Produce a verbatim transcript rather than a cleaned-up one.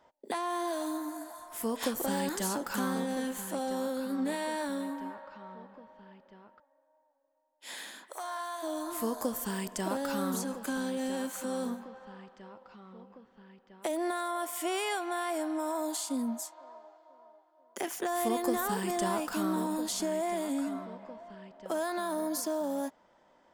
Vocalfy dot com. Vocalfy dot com. So colorful. And now I feel my emotions. They're flooding out me like an ocean. Well, now I'm so